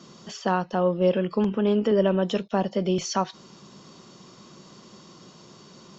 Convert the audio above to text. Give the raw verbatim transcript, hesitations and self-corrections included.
SATA, ovvero il componente della maggior parte dei software